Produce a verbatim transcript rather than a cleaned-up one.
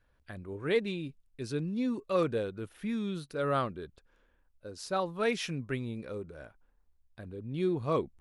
and already is a new odor diffused around it, a salvation-bringing odor, and a new hope.